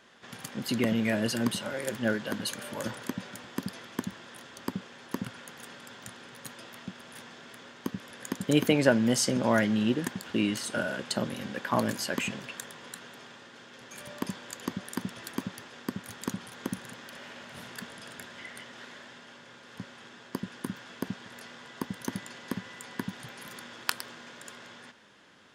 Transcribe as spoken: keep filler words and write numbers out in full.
Once again, you guys, I'm sorry, I've never done this before. Any things I'm missing or I need, please uh, tell me in the comment section.